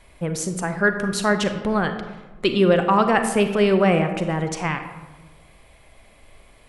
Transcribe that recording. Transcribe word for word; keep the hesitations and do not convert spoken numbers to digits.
him since I heard from Sergeant Blunt that you had all got safely away after that attack.